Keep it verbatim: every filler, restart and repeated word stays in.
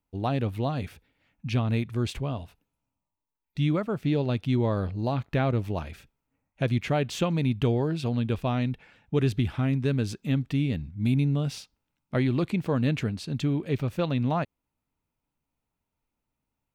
light of life, John eight, verse twelve. Do you ever feel like you are locked out of life? Have you tried so many doors only to find what is behind them is empty and meaningless? Are you looking for an entrance into a fulfilling life?